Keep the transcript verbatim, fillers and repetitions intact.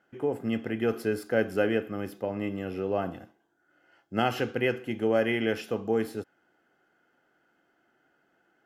веков мне придется искать заветного исполнения желания. Наши предки говорили, что бойся